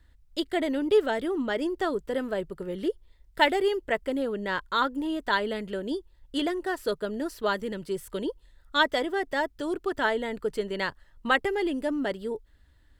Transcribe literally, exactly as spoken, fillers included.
ఇక్కడ నుండి వారు మరింత ఉత్తరం వైపుకు వెళ్లి, కడరేం ప్రక్కనే ఉన్న ఆగ్నేయ థాయిలాండ్లోని ఇలంకాశోకంను స్వాధీనం చేసుకుని, ఆ తరువాత తూర్పు థాయిలాండ్కు చెందిన మఠమలింగం మరియు